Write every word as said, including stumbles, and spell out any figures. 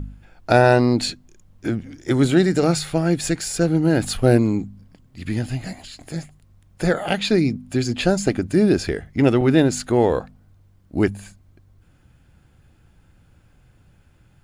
And it, it was really the last five, six, seven minutes when you begin to think, they're actually, there's a chance they could do this here. You know, they're within a score with